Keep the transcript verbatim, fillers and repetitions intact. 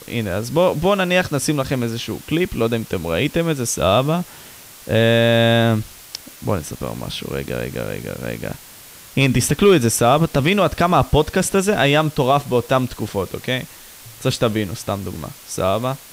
הנה, אז בוא, בוא נניח נשים לכם איזשהו קליפ, לא יודע אם אתם ראיתם את זה, סבבה. בואו נספר משהו, רגע, רגע, רגע, רגע. הנה, תסתכלו את זה, סבבה, תבינו עד כמה הפודקאסט הזה היה מטורף באותם תקופות, אוקיי? רוצה שתבינו, סתם דוגמה, סבבה.